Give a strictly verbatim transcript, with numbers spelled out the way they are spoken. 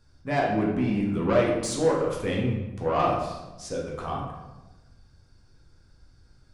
That would be the right sort of thing for us, said the cock.